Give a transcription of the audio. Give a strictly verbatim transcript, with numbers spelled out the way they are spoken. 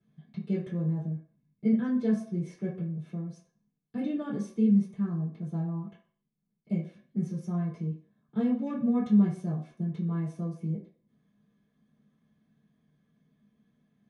to give to another, in unjustly stripping the first. I do not esteem his talent as I ought. If, in society, I award more to myself than to my associate,